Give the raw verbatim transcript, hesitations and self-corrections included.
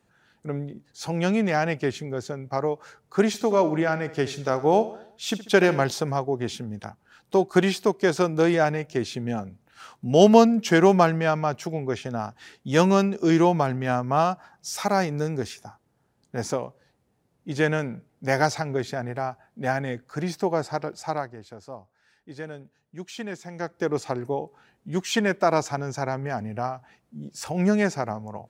여러분, 성령이 내 안에 계신 것은 바로 그리스도가 우리 안에 계신다고 십 절에 말씀하고 계십니다. 또 그리스도께서 너희 안에 계시면 몸은 죄로 말미암아 죽은 것이나 영은 의로 말미암아 살아있는 것이다. 그래서 이제는 내가 산 것이 아니라 내 안에 그리스도가 살아, 살아 계셔서 이제는 육신의 생각대로 살고 육신에 따라 사는 사람이 아니라 성령의 사람으로,